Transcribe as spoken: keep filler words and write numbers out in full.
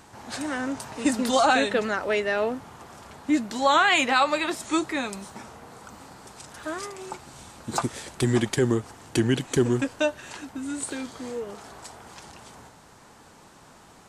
Yeah, he's blind. Spook him that way though. He's blind. How am I gonna spook him? Hi. Give me the camera. Give me the camera. This is so cool.